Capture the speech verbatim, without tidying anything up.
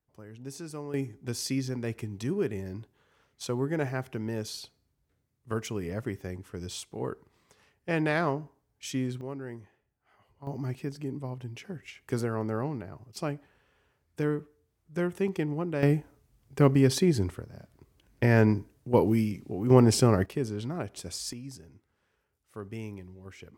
players. This is only the season they can do it in, so we're going to have to miss virtually everything for this sport. And now she's wondering, why won't my kids get involved in church? Because they're on their own now. It's like they're they're thinking one day there'll be a season for that. And what we what we want to instill in our kids is not just a season for being in worship.